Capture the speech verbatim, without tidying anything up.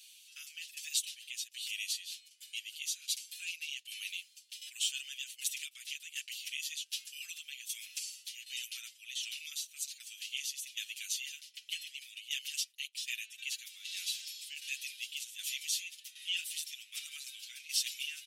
Αν μέτρητε στις τοπικές επιχειρήσεις, η δική σας θα είναι η επόμενη. Προσφέρουμε διαφημιστικά πακέτα για επιχειρήσεις όλων των μεγεθών. Η εμπειρία πωλήσεών μας θα σας καθοδηγήσει στη διαδικασία για τη δημιουργία μιας εξαιρετικής καμπάνιας. Φέρτε την δική σας διαφήμιση ή αφήστε την ομάδα μας να το κάνει σε μια